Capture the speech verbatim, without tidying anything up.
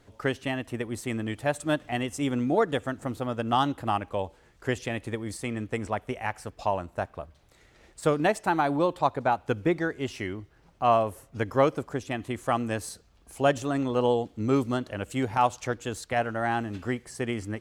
Christianity that we see in the New Testament, and it's even more different from some of the non-canonical Christianity that we've seen in things like the Acts of Paul and Thecla. So next time I will talk about the bigger issue of the growth of Christianity from this fledgling little movement and a few house churches scattered around in Greek cities in the